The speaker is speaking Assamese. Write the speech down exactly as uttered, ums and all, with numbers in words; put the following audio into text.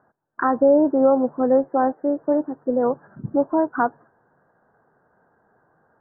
আগেয়ে দুয়ো মুখলৈ চোৱাচুই কৰি থাকিলেও মুখৰ ভাৱ